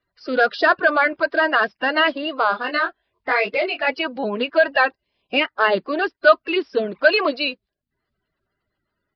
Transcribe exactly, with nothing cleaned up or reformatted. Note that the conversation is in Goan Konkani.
सुरक्षा प्रमाणपत्रां नासतनाही वाहनां टायटॅनिकाची भोंवडी करतात हें आयकूनच तकली सणकली म्हजी.